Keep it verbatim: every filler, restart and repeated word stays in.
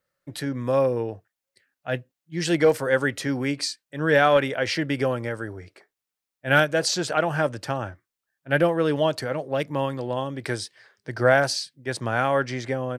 To mow, I usually go for every two weeks. In reality, I should be going every week. And I that's just I don't have the time, and I don't really want to. I don't like mowing the lawn because the grass gets my allergies going.